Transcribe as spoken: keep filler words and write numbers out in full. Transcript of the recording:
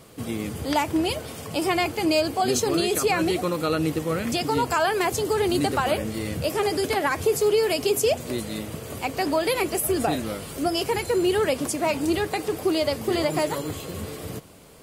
জি ল্যাকমির এখানে একটা নেল পলিশও নিয়েছি আমি, যে কোনো কালার নিতে পারেন, যে কোনো কালার ম্যাচিং করে নিতে পারেন। এখানে দুইটা রাখি চুড়িও রেখেছি, জি জি একটা গোল্ডেন একটা সিলভার, এবং এখানে একটা মিরর রেখেছি। ভাই মিররটা একটু খুলে দেখ খুলে দেখায় না।